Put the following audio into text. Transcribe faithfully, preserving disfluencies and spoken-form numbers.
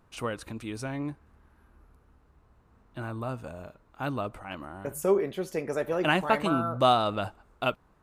where it's confusing. And I love it. I love Primer. That's so interesting because I feel like and Primer... I fucking love a